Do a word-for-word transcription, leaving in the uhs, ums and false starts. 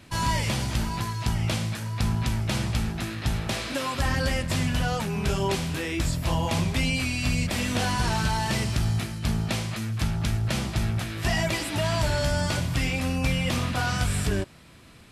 No valley too long, no place for me to hide. There is nothing impossible.